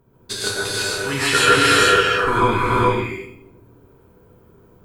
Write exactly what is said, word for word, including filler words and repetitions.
Research.